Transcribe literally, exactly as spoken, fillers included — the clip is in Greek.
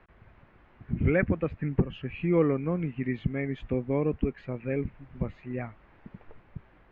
βλέποντας την προσοχή ολονών γυρισμένη στο δώρο του εξαδέλφου του Βασιλιά.